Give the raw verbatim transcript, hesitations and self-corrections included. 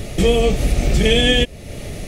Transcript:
birthday.